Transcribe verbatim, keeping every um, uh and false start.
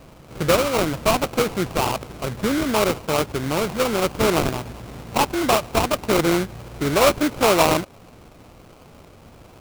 Today we're in the fabrication shop of Junior Motorsports in Mooresville, North Carolina, talking about fabricating the lower control arm